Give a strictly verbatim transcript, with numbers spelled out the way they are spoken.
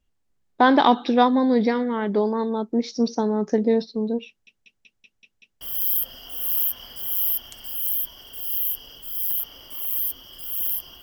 Ben de Abdurrahman hocam vardı. Onu anlatmıştım sana, hatırlıyorsundur.